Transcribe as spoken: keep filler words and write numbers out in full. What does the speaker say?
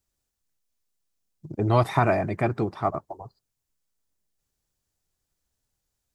ان هو اتحرق يعني كارته واتحرق خلاص.